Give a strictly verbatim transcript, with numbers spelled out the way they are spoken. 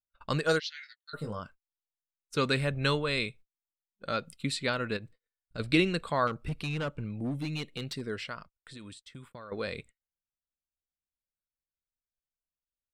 on the other side of the parking lot. So they had no way, uh, Q C Auto did, of getting the car and picking it up and moving it into their shop because it was too far away.